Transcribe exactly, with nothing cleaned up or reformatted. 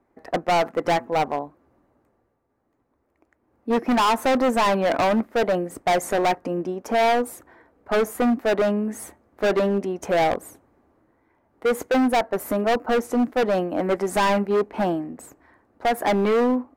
above the deck level. You can also design your own footings by selecting Details, Posting Footings, Footing Details. This brings up a single post and footing in the Design View panes, plus a new